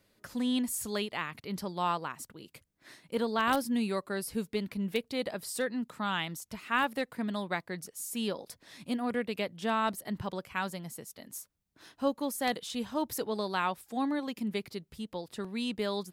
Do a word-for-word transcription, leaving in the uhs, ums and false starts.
Clean Slate Act into law last week. It allows New Yorkers who've been convicted of certain crimes to have their criminal records sealed in order to get jobs and public housing assistance. Hochul said she hopes it will allow formerly convicted people to rebuild